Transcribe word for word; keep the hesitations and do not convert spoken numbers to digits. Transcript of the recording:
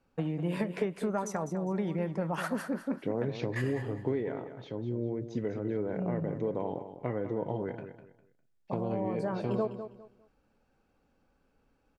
雨你也可以住到小木屋里面，对吧？主要是小木屋很贵呀、啊，小木屋基本上就得二百多刀，二百多澳元，相当于相。